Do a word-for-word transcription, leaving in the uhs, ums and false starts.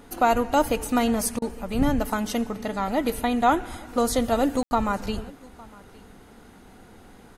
square root of x minus two அப்படினா அந்த function கொடுத்திருக்காங்க defined on closed interval two comma three